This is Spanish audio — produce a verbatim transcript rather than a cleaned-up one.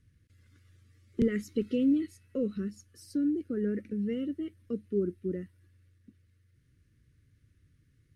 Las pequeñas hojas son de color verde o púrpura.